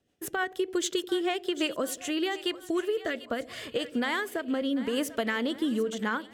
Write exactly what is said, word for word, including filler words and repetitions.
इस बात की पुष्टि की है कि वे ऑस्ट्रेलिया के पूर्वी तट पर एक नया सबमरीन बेस बनाने की योजना